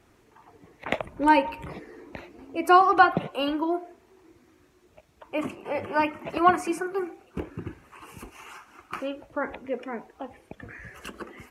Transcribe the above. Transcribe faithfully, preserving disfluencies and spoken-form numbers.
Like, it's all about the angle. If, uh, like, you want to see something? Get pranked. Like,